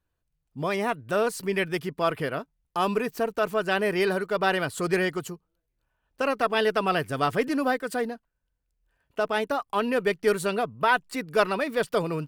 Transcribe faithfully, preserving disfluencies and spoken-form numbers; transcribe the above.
म यहाँ दस मिनेटदेखि पर्खेर अमृतसरतर्फ जाने रेलहरूका बारेमा सोधिरहेको छु, तर तपाईँले त मलाई जवाफै दिनुभएको छैन। तपाईँ त अन्य व्यक्तिहरूसँग बातचित गर्नमै व्यस्त हुनुहुन्छ।